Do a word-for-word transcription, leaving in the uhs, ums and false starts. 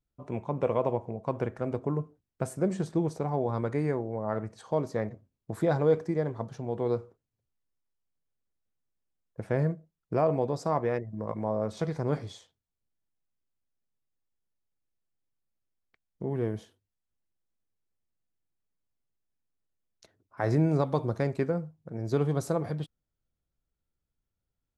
مقدر غضبك ومقدر الكلام ده كله، بس ده مش اسلوبه الصراحه، وهمجيه وما عجبتنيش خالص يعني. وفي اهلاويه كتير يعني ما حبوش الموضوع ده. انت فاهم؟ لا الموضوع صعب يعني، ما ما- الشكل كان وحش. قول يا باشا. عايزين نظبط مكان كده ننزلوا فيه، بس انا ما بحبش.